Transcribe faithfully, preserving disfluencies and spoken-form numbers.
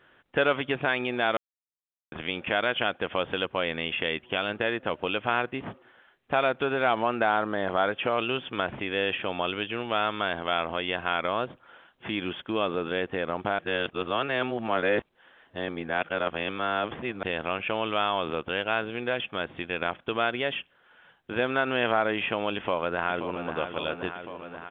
ترافیک سنگین در از وین کرج خط فاصله پایانه شهید کلانتری تا پل فردیس. تردد روان در محور چالوس، مسیر شمال به جنوب و محورهای هراز، فیروزکو، آزادراه تهران، پردازان، اموماره، میدرق، رفعه مفسید، تهران شمال و آزادراه قزوین دشت، مسیر رفت و برگشت. ضمناً محورهای شمالی فاقد هر گونه مداخلات